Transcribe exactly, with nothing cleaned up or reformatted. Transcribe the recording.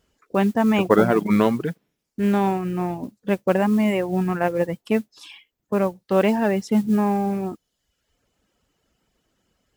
Cuéntame. ¿Recuerdas cómo... algún nombre? No, no, recuérdame de uno. La verdad es que por autores a veces no,